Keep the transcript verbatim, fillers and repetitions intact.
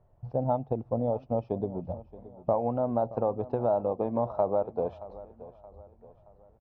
محسن هم تلفنی آشنا شده بودم و اونم از رابطه و علاقه ما خبر داشت.